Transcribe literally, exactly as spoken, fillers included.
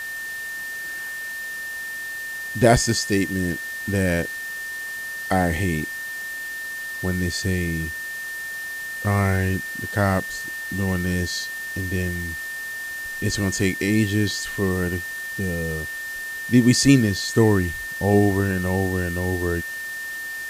That's the statement that I hate, when they say, all right, the cops doing this, and then it's going to take ages for the, the we've seen this story over and over and over.